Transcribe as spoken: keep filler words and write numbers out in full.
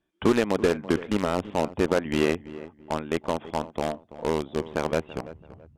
Tous les modèles de climat sont évalués en les confrontant aux observations.